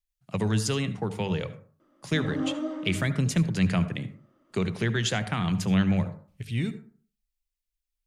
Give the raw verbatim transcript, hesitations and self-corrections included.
of a resilient portfolio. ClearBridge, a Franklin Templeton company. Go to clearbridge dot com to learn more. If you